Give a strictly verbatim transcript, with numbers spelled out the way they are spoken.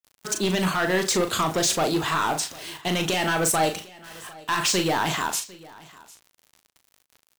even harder to accomplish what you have? And again, I was like, actually, yeah, I have.